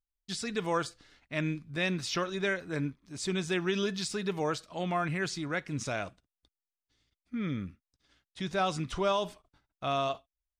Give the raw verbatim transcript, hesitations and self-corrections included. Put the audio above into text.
religiously divorced, and then shortly there, then as soon as they religiously divorced, Omar and Hirsi reconciled. Hmm. two thousand twelve, uh,